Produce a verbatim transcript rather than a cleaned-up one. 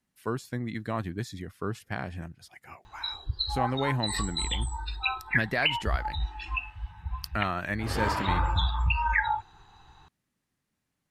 first thing that you've gone to. This is your first patch. And I'm just like, oh, wow. So on the way home from the meeting, my dad's driving. Uh, and he says to me,